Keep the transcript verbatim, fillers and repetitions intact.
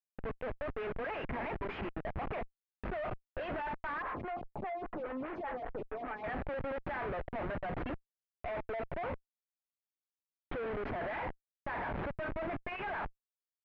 বের করে এখানে বসিয়ে দিলাম। ওকে, তো এবার পাঁচ লক্ষ চল্লিশ হাজার থেকে মাইনাস করে দিলে চার লক্ষ আমরা পাচ্ছি এক লক্ষ চল্লিশ হাজার টাকা। সুপার বলে পেয়ে গেলাম।